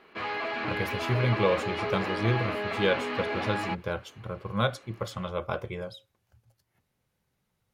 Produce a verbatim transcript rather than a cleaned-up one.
Aquesta xifra inclou sol·licitants d'asil, refugiats, desplaçats interns, retornats i persones apàtrides.